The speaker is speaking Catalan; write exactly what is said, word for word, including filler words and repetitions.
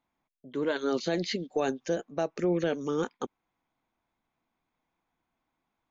Durant els anys cinquanta va programar amb